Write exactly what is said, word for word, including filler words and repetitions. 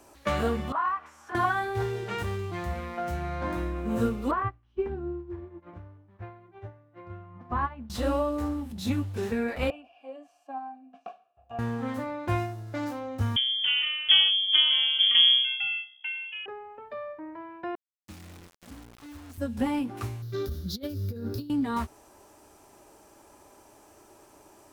The black sun, the black hue, by Jove, Jupiter ate his son. The bank, Jacob Enoch.